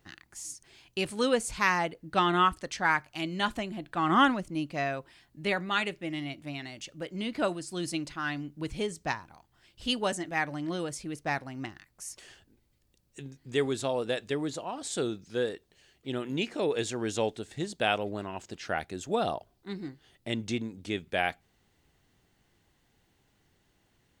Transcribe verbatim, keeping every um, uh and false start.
Max. If Lewis had gone off the track and nothing had gone on with Nico, there might have been an advantage. But Nico was losing time with his battle. He wasn't battling Lewis. He was battling Max. There was all of that. There was also the, you know, Nico, as a result of his battle, went off the track as well, mm-hmm. and didn't give back